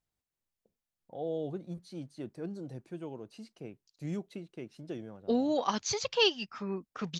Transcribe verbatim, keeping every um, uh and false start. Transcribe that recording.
어, 그 있지, 있지. 완전 대표적으로 치즈케이크. 뉴욕 치즈케이크 진짜 유명하잖아. 오, 아, 치즈케이크 그, 그 밑,